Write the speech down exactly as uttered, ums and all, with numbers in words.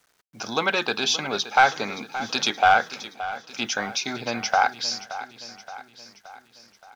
The limited edition was packed in Digipack, featuring two hidden tracks.